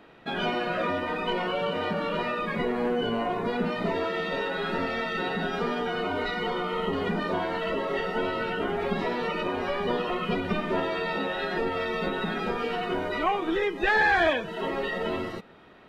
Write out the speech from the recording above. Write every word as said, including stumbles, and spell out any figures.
Don't leave dead!